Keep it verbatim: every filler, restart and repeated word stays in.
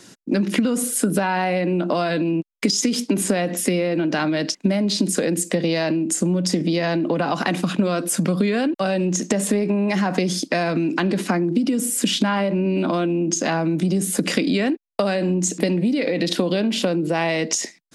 im Fluss zu sein und Geschichten zu erzählen und damit Menschen zu inspirieren, zu motivieren oder auch einfach nur zu berühren. Und deswegen habe ich ähm, angefangen, Videos zu schneiden und ähm, Videos zu kreieren und bin Videoeditorin schon seit